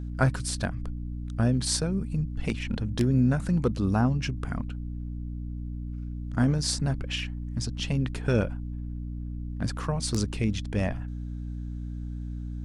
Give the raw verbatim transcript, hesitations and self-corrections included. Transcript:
I could stamp. I am so impatient of doing nothing but lounge about. I am as snappish as a chained cur, as cross as a caged bear.